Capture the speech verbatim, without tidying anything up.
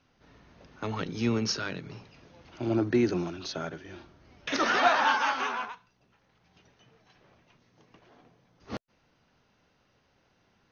I want you inside of me. I want to be the one inside of you.